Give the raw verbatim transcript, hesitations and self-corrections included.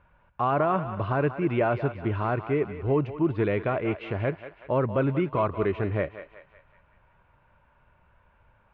آراہ بھارتی ریاست بہار کے بھوجپور ضلع کا ایک شہر اور بلدی کارپوریشن ہے۔